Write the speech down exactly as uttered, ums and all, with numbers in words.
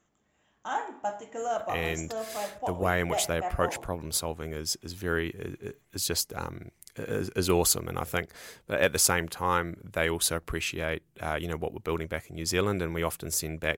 I'm particular about and the, the way in which they approach pepper. problem solving is is very is just um is, is awesome. And I think at the same time they also appreciate uh, you know what we're building back in New Zealand, and we often send back